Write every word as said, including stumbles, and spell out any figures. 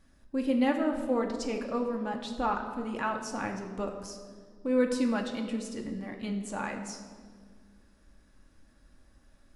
We could never afford to take overmuch thought for the outsides of books. We were too much interested in their insides.